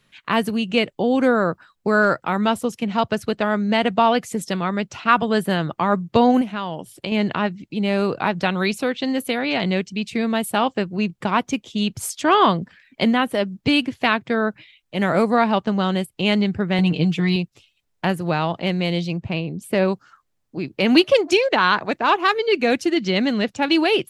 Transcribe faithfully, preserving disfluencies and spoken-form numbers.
As we get older, where our muscles can help us with our metabolic system, our metabolism, our bone health. And I've, you know, I've done research in this area. I know to be true of myself, if we've got to keep strong. And that's a big factor in our overall health and wellness and in preventing injury as well and managing pain. So we, and we can do that without having to go to the gym and lift heavy weights.